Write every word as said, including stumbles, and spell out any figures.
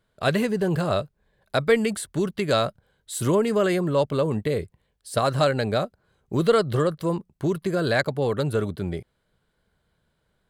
అదే విధంగా, అపెండిక్స్ పూర్తిగా శ్రోణి వలయం లోపల ఉంటే, సాధారణంగా ఉదర దృఢత్వం పూర్తిగా లేకపోవడం జరుగుతుంది.